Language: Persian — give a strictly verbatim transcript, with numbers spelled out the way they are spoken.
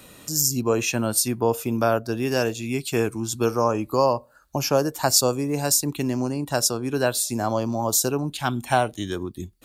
زیبایی شناسی با فیلمبرداری درجه یک روزبه رایگاه ما شاهد تصاویری هستیم که نمونه این تصاویر رو در سینمای معاصرمون کمتر دیده بودیم.